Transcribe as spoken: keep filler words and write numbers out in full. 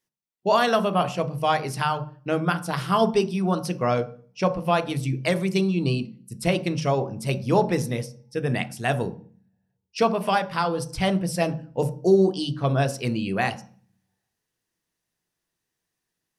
What I love about Shopify is how, no matter how big you want to grow, Shopify gives you everything you need to take control and take your business to the next level. Shopify powers ten percent of all e-commerce in the U S.